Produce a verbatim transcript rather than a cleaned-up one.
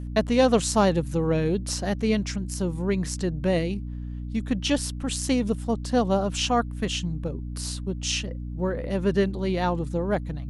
At the other side of the roads, at the entrance of Ringstead Bay, you could just perceive the flotilla of shark fishing boats, which were evidently out of the reckoning.